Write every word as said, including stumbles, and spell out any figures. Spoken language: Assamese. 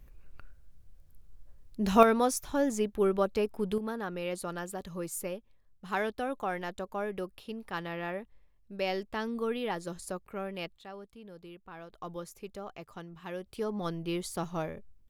ধৰ্মস্থল যি পূৰ্বতে কুডুমা নামেৰে জনাজাত হৈছে ভাৰতৰ কৰ্ণাটকৰ দক্ষিণ কানাড়াৰ বেলটাংগড়ি ৰাজহচক্ৰৰ নেত্ৰাৱতী নদীৰ পাৰত অৱস্থিত এখন ভাৰতীয় মন্দিৰ চহৰ।